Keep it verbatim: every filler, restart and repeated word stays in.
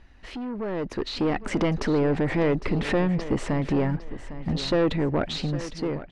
Few words which she accidentally overheard confirmed this idea, and showed her what she must do.